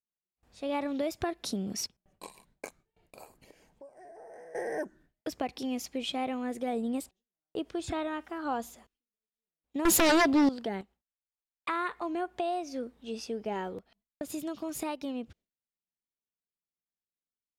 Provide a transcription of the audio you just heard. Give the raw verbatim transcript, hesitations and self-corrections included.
Chegaram dois porquinhos. Os porquinhos puxaram as galinhas e puxaram a carroça. Não saía do lugar. Ah, o meu peso, disse o galo. Vocês não conseguem me...